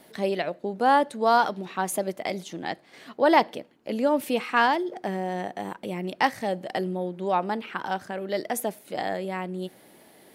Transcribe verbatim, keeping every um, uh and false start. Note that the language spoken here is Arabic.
هي العقوبات ومحاسبة الجنات. ولكن اليوم في حال يعني أخذ الموضوع منحى آخر، وللأسف يعني